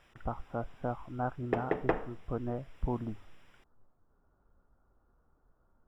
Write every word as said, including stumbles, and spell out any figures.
par sa sœur Marina et son poney Polly.